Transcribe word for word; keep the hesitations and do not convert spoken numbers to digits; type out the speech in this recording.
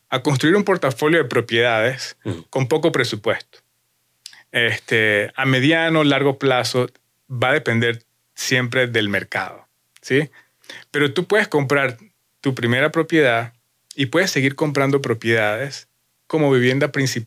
a construir un portafolio de propiedades uh-huh. con poco presupuesto. Este, a mediano, largo plazo va a depender siempre del mercado, ¿sí? Pero tú puedes comprar tu primera propiedad y puedes seguir comprando propiedades como vivienda principal